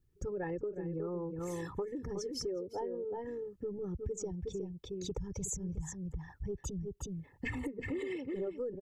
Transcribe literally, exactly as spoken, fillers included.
고통을 알거든요. 얼른 가십시오. 아유, 아유, 너무 아프지 않게 기도하겠습니다. 화이팅, 화이팅. 여러분,